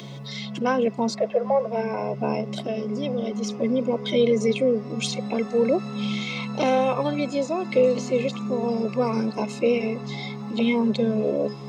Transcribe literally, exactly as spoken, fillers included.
Là, je pense que tout le monde va, va être libre et disponible après les études ou je sais pas le boulot, euh, en lui disant que c'est juste pour euh, boire un café, rien de